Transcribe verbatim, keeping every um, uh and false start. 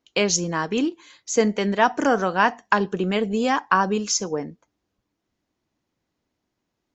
és inhàbil, s'entendrà prorrogat al primer dia hàbil següent.